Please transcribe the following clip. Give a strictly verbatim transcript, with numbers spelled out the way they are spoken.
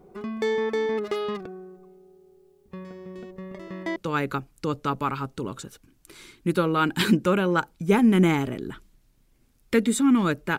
Aika tuottaa parhaat tulokset. Nyt ollaan todella jännän äärellä. Täytyy sanoa, että